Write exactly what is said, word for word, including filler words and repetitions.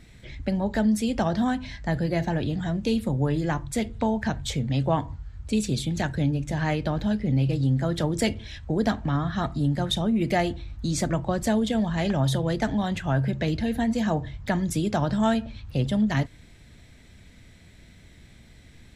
並冇禁止墮胎，但佢嘅法律影響幾乎會立即波及全美國。支持選擇權，亦就係墮胎權利嘅研究組織古特馬克研究所預計，二十六個州將會喺羅訴韋德案裁決被推翻之後禁止墮胎，其中大